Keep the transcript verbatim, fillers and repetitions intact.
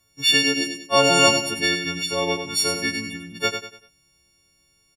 Bir şeyleri anlamakta, bir şeyleri anlamakta,